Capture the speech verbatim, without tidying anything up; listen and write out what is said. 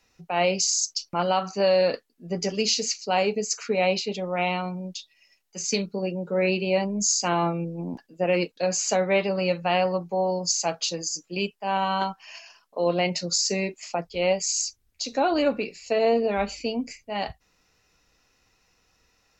based. I love the the delicious flavours created around the simple ingredients um, that are, are so readily available, such as vlita or lentil soup, fajes. To go a little bit further, I think that